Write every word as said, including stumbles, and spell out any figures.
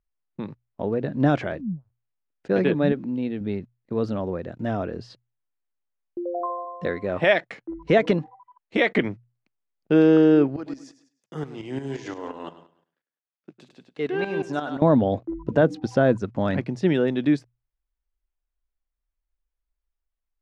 Hmm. All the way down? Now try it. I feel like I it might have needed to be... It wasn't all the way down. Now it is. There we go. Heck. Heckin'. Heckin'. Uh, what is unusual? It means not normal, but that's besides the point. I can simulate and deduce...